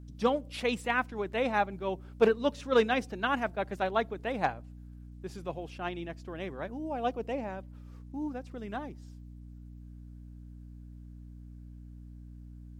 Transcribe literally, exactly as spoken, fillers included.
Don't chase after what they have and go, but it looks really nice to not have God because I like what they have. This is the whole shiny next door neighbor, right? Ooh, I like what they have. Ooh, that's really nice.